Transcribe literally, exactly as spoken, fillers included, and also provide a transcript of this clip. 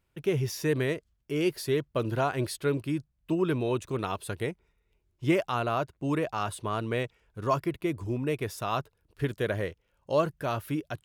کے حصے میں ایک سے پندرہ اینگسٹرم کی طول موج کو ناپ سکیں یہ آلات پورے آسمان میں راکٹ کے گھومنے کے ساتھ پھرتے رہے اور کافی